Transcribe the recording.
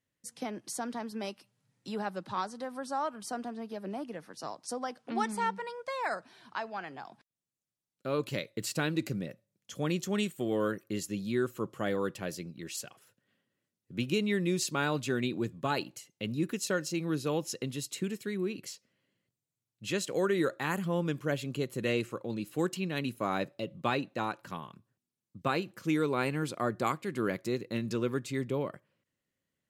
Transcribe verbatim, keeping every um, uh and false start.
can sometimes make you have a positive result or sometimes make you have a negative result. So, like, mm-hmm. what's happening there? I want to know. Okay, it's time to commit. twenty twenty-four is the year for prioritizing yourself. Begin your new smile journey with Byte, and you could start seeing results in just two to three weeks. Just order your at-home impression kit today for only fourteen ninety-five at byte dot com. Byte clear liners are doctor-directed and delivered to your door.